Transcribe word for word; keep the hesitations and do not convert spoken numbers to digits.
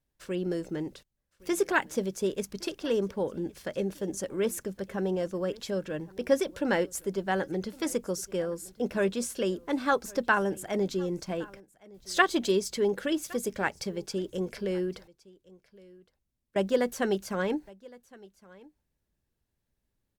free movement. Physical activity is particularly important for infants at risk of becoming overweight children because it promotes the development of physical skills, encourages sleep, and helps to balance energy intake. Strategies to increase physical activity include regular tummy time,